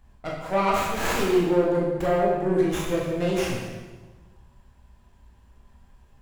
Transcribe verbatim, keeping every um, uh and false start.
Across the sea rolled the dull British detonation.